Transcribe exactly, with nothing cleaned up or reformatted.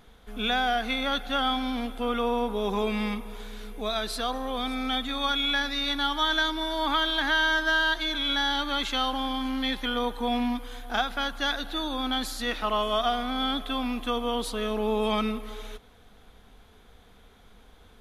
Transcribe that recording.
لاهية قلوبهم وأسروا النجوى الذين ظلموا هل هذا إلا بشر مثلكم أفتأتون السحر وأنتم تبصرون